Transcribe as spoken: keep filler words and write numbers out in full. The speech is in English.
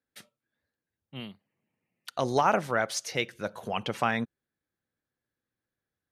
Hmm. A lot of reps take the quantifying